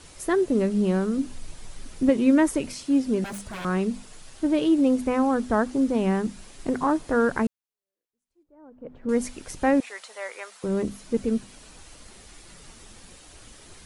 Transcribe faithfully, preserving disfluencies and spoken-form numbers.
something of him. But you must excuse me this time, for the evenings now are dark and damp, and Arthur, I fear, is too delicate to risk exposure to their influence with him.